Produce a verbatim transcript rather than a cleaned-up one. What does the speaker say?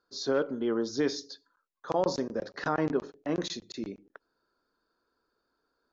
certainly resist causing that kind of anxiety.